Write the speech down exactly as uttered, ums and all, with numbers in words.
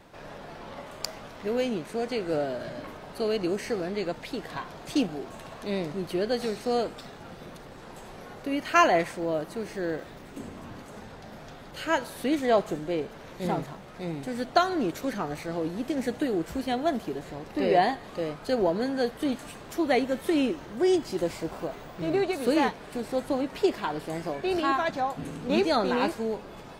刘伟，你说这个作为刘诗雯这个 P 卡替补，嗯，你觉得就是说，对于他来说，就是他随时要准备上场，嗯，嗯就是当你出场的时候，一定是队伍出现问题的时候，队员对，这我们的最处在一个最危急的时刻，嗯、所以就是说，作为 P 卡的选手，他一定要拿出